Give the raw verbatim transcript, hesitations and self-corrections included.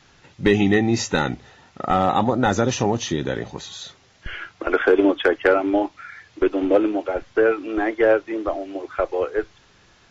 بهینه نیستن. اما نظر شما چیه در این خصوص؟ بله خیلی متشکرم. ما به دنبال مقصر نگردیم و اون الخبائث